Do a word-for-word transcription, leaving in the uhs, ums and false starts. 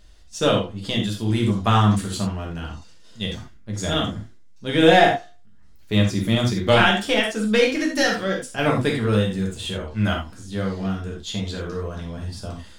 So you can't just leave a bomb for someone now. Yeah, exactly. So, look at that. Fancy, fancy. But podcast is making a difference. I don't think it really had to do with the show. No. Because Joe wanted to change that rule anyway. So